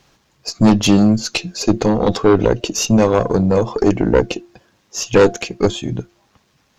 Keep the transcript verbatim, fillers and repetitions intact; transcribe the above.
Snejinsk s'étend entre le lac Sinara au nord et le lac Silatch au sud.